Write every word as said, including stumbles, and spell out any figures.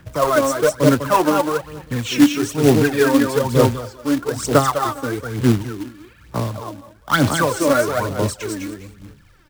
So I step on the cover and shoot this little video until the sprinkles stop if they do. Um, I'm so excited about Buster.